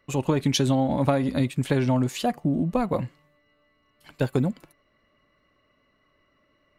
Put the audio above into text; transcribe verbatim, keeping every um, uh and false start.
On se retrouve avec une chaise en... enfin, avec une flèche dans le fiac ou, ou pas, quoi. J'espère que non.